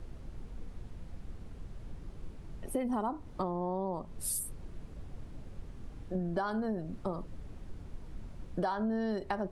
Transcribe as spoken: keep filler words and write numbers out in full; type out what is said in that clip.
센 사람? 어, 나는, 어, 나는 약간